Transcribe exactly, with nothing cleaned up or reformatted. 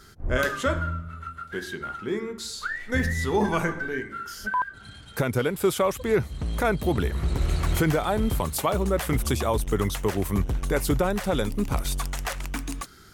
Action! Bisschen nach links, nicht so weit links. Kein Talent fürs Schauspiel? Kein Problem. Finde einen von zweihundertfünfzig Ausbildungsberufen, der zu deinen Talenten passt.